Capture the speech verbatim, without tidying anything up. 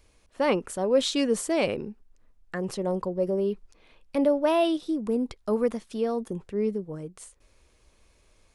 "Thanks, I wish you the same," answered Uncle Wiggily, and away he went over the fields and through the woods.